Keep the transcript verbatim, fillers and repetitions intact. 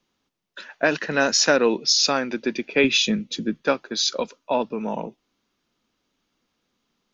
Elkanah Settle signed the dedication to the Duchess of Albemarle.